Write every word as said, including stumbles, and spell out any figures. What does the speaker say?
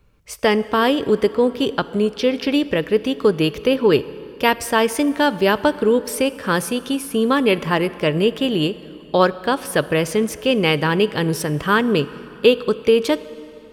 स्तनपायी ऊतकों की अपनी चिड़चिड़ी प्रकृति को देखते हुए कैप्साइसिन का व्यापक रूप से खांसी की सीमा निर्धारित करने के लिए और कफ सप्रेसेंट्स के नैदानिक अनुसंधान में एक उत्तेजक